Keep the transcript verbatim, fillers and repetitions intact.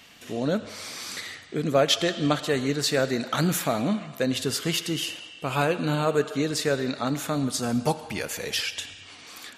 wohne. Oeden-Waldstätten macht ja jedes Jahr den Anfang, wenn ich das richtig behalten habe, jedes Jahr den Anfang mit seinem Bockbierfest.